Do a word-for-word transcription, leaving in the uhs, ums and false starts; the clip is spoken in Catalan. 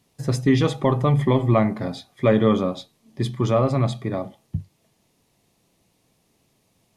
Aquestes tiges porten flors blanques, flairoses, disposades en espiral.